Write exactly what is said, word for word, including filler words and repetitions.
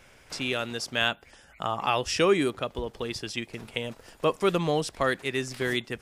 on this map. Uh, I'll show you a couple of places you can camp, but for the most part, it is very difficult